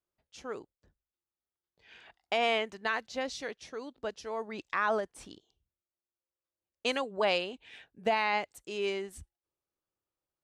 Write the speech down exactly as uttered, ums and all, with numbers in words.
truth. And not just your truth, but your reality in a way that is